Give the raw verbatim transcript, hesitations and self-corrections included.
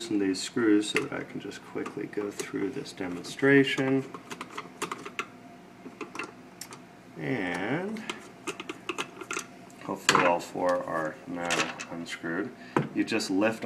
these screws so that I can just quickly go through this demonstration. And hopefully all four are now unscrewed. You just lift